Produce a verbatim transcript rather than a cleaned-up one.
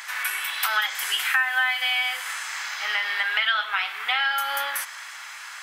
I want it to be highlighted, and then in the middle of my nose.